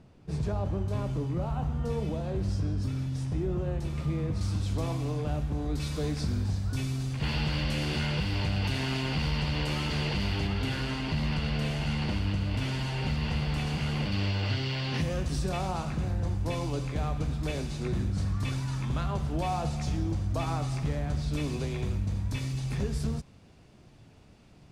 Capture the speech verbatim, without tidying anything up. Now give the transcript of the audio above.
Dropping out the rotten oasis, stealing kisses from the leprous faces. Heads are hanging from the garbage man trees, mouthwash, jukebox, gasoline, pistols.